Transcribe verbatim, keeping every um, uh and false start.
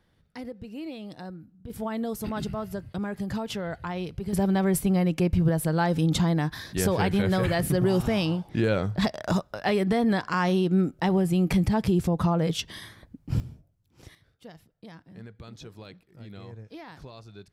At the beginning, um, before I know so much about the American culture, I because I've never seen any gay people that's alive in China, yeah, so fair, I didn't fair, know fair. that's the real thing. Yeah. I, then I I was in Kentucky for college. Jeff, yeah. And a bunch of like you know yeah. closeted